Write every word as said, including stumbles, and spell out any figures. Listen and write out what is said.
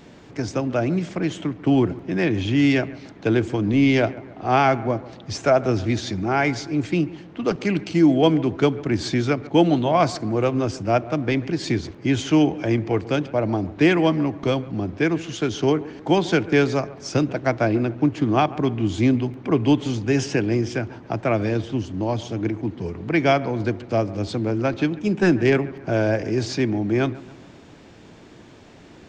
A questão da infraestrutura, energia, telefonia, água, estradas vicinais, enfim, tudo aquilo que o homem do campo precisa, como nós que moramos na cidade também precisa. Isso é importante para manter o homem no campo, manter o sucessor. Com certeza, Santa Catarina continuar produzindo produtos de excelência através dos nossos agricultores. Obrigado aos deputados da Assembleia Legislativa que entenderam eh, esse momento.